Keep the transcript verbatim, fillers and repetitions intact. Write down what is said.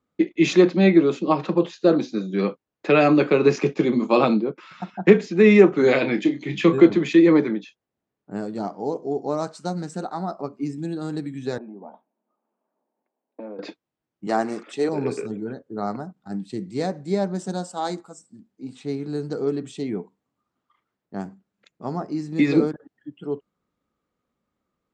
İ- İşletmeye giriyorsun. Ahtapot ister misiniz diyor. Tereyağında karides getireyim mi falan diyor. Hepsi de iyi yapıyor yani. Çünkü çok Değil mi? kötü bir şey yemedim hiç. E, ya o, o, o açıdan mesela ama bak İzmir'in öyle bir güzelliği var. Evet. Yani şey olmasına göre rağmen hani şey diğer diğer mesela sahil kas- şehirlerinde öyle bir şey yok. Yani ama İzmir'de İzmir, öyle bir kültür